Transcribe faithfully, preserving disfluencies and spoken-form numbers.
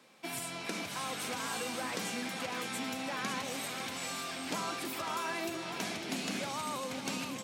I'll try to write you down tonight. Hard to find.